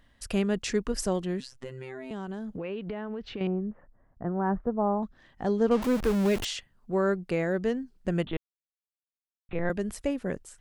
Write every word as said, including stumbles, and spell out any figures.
came a troop of soldiers, then Mariana, weighed down with chains, and last of all, a little group in which were Garabin, the magician, Garabin's favorites.